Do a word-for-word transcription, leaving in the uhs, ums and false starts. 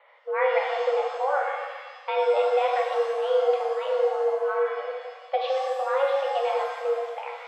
Margaret listened in horror, and endeavored in vain to lighten the woman's mind, but she was obliged to give it up in despair.